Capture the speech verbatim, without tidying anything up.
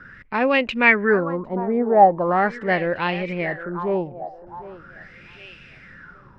I went to my room and reread the last letter I had had from James.